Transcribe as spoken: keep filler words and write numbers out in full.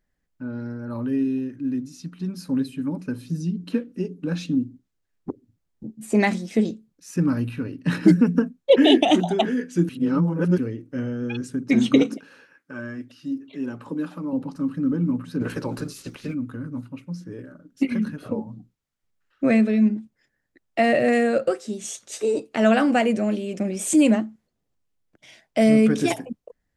Euh, alors, les, les disciplines sont les suivantes, la physique et la chimie. C'est Marie Curie. C'est Marie Curie. C'était c'est vraiment Marie Curie. Euh, cette goth Ok. euh, qui est la première femme à remporter un prix Nobel, mais en plus, elle l'a fait dans deux disciplines. Donc, euh, non, franchement, c'est euh, c'est très, très fort. Ouais, vraiment. Euh, ok. Qui... Alors là, on va aller dans les, dans le cinéma. On Euh, peut qui a, tester.